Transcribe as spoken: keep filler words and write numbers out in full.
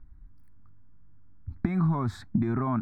Pink horse dey run.